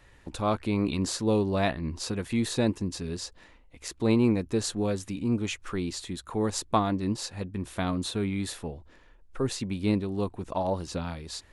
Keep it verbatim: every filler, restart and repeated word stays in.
talking in slow Latin, said a few sentences, explaining that this was the English priest whose correspondence had been found so useful. Percy began to look with all his eyes.